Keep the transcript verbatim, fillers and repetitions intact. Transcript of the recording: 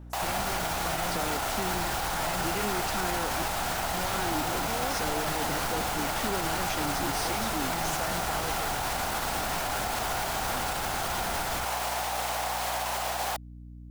So two, we didn't retire one, so we had to go through two elections in six weeks.